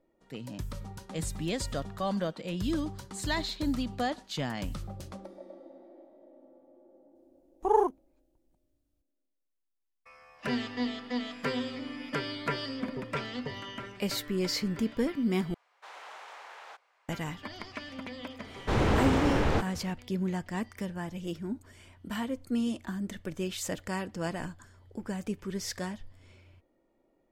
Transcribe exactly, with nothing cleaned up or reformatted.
हैं। S B S dot com dot A you slash Hindi पर जाएं। एस बी एस हिंदी पर मैं हूँ आइए आज आपकी मुलाकात करवा रही हूँ भारत में आंध्र प्रदेश सरकार द्वारा उगादी पुरस्कार